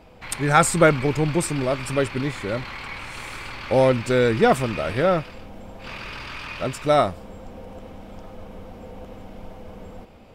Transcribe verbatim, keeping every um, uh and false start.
Den hast du beim Proton-Bus-Simulator zum Beispiel nicht, ja. Und äh, ja, von daher, ganz klar.